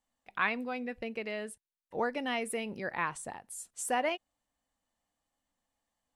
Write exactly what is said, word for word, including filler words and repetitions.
I'm going to think it is organizing your assets. Setting